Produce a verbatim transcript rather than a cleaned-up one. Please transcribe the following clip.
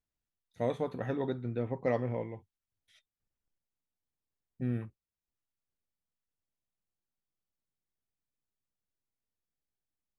خلاص هتبقى حلوه جدا دي، بفكر اعملها والله. امم.